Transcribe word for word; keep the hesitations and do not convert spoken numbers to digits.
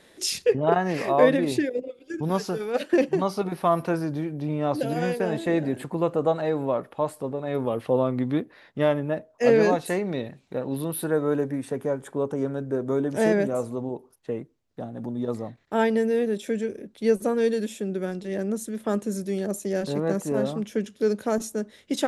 Yani Öyle bir abi, şey olabilir bu mi nasıl acaba? bu nasıl bir fantezi dü- dünyası? Düşünsene, Aynen şey diyor, yani. çikolatadan ev var, pastadan ev var falan gibi. Yani ne acaba, Evet. şey mi? Yani uzun süre böyle bir şeker çikolata yemedi de böyle bir şey mi Evet. yazdı bu şey? Yani bunu yazan. Aynen öyle. Çocuk yazan öyle düşündü bence. Yani nasıl bir fantezi dünyası gerçekten. Evet Sen şimdi ya. çocukların karşısında hiç